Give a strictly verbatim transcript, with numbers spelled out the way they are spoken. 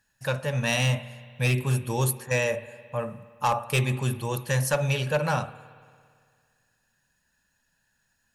करते हैं, मैं मेरी कुछ दोस्त है और आपके भी कुछ दोस्त हैं, सब मिलकर ना